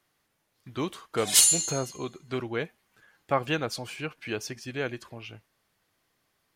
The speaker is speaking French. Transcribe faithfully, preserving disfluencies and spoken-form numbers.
D'autres, comme Montaz od Dowlais, parviennent à s'enfuir puis à s'exiler à l'étranger.